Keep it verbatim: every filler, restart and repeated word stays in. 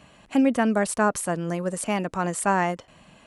Henry Dunbar stopped suddenly with his hand upon his side.